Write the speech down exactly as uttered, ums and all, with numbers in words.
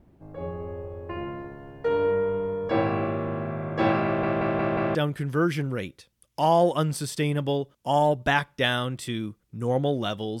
Down conversion rate, all unsustainable, all back down to normal levels.